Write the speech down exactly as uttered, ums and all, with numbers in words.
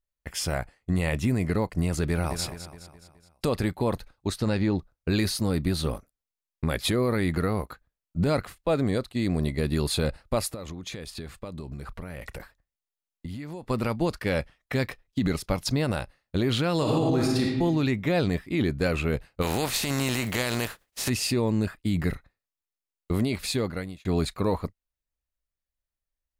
Ни один игрок не забирался. Тот рекорд установил лесной бизон. Матерый игрок. Дарк в подметке ему не годился по стажу участия в подобных проектах. Его подработка, как киберспортсмена, лежала в области полулегальных или даже вовсе нелегальных сессионных игр. В них все ограничивалось крохотным